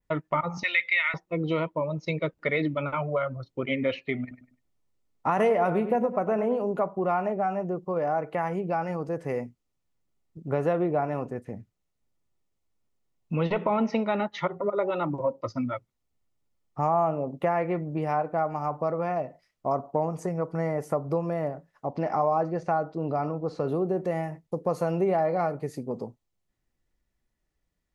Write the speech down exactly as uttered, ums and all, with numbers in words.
और पाँच से लेके आज तक जो है पवन सिंह का क्रेज बना हुआ है भोजपुरी इंडस्ट्री में। अरे अभी का तो पता नहीं, उनका पुराने गाने देखो यार, क्या ही गाने होते थे। गजब ही गाने होते थे। मुझे पवन सिंह का ना छठ वाला गाना बहुत पसंद आता हाँ, क्या है कि बिहार का महापर्व है, और पवन सिंह अपने शब्दों में, अपने आवाज के साथ उन गानों को सजो देते हैं, तो पसंद ही आएगा हर किसी को तो।